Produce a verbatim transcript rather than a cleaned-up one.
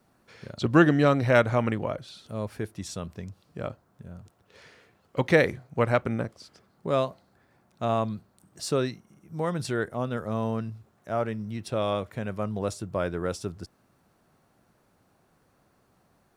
Yeah. So Brigham Young had how many wives? Oh, fifty-something. Yeah. Yeah. Okay, what happened next? Well, um, so Mormons are on their own out in Utah, kind of unmolested by the rest of the